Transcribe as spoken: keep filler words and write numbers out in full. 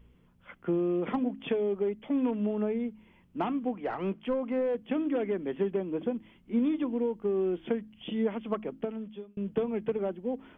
그 한국 측의 통로문의 남북 양쪽에 정교하게 매설된 것은 인위적으로 그 설치할 수밖에 없다는 점 등을 들어가지고